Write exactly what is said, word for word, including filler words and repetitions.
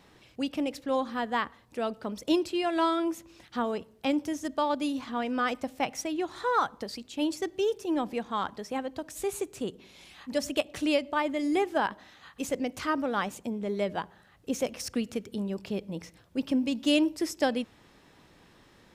We can explore how that drug comes into your lungs, how it enters the body, how it might affect, say, your heart. Does it change the beating of your heart? Does it have a toxicity? Does it get cleared by the liver? Is it metabolized in the liver? Is it excreted in your kidneys? We can begin to study